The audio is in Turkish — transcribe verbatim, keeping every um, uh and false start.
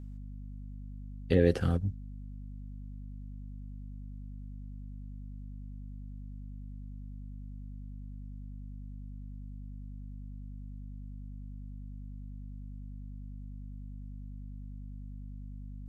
Evet abi.